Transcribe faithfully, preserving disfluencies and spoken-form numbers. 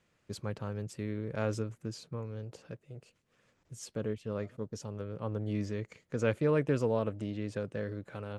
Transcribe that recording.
focus my time into as of this moment. I think it's better to like focus on the on the music because I feel like there's a lot of D Js out there who kind of